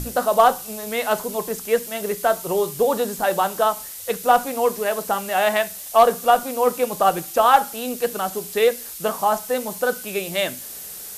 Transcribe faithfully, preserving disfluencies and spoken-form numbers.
इंतखाबात में अस्कुर notice case में गुज़िश्ता रोज दो जज साहिबान का इख्तिलाफी नोट जो है वो सामने आया है और इख्तिलाफी नोट के मुताबिक चार तीन के तनासुब से दरख्वास्तें मुस्तरद की गई हैं।